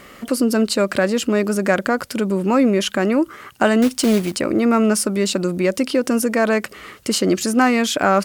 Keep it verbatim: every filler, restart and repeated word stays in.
Posądzam cię o kradzież mojego zegarka, który był w moim mieszkaniu, ale nikt cię nie widział. Nie mam na sobie śladów bijatyki o ten zegarek, ty się nie przyznajesz, a